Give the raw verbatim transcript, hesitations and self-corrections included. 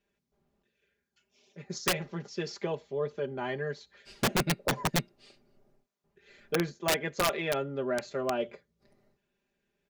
San Francisco fourth and Niners. There's like it's all you know, and the rest are like